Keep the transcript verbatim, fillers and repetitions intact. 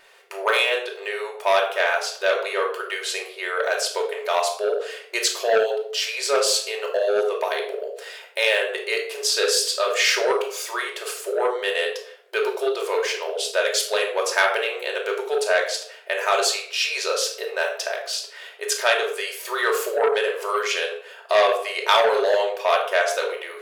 brand new podcast that we are producing here at Spoken Gospel. It's called Jesus in All the Bible, and it consists of short three to four minute biblical devotionals that explain what's happening in a biblical text and how to see Jesus in that text. It's kind of the three or four minute version of the hour long podcast that we do